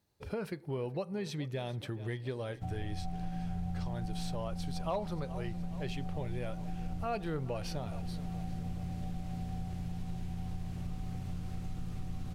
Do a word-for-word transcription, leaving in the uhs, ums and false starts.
Perfect world, what needs to be done to regulate these kinds of sites, which ultimately, as you pointed out, are driven by sales?